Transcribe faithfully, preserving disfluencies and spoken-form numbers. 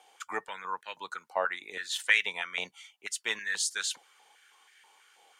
grip on the Republican Party is fading. I mean, it's been this this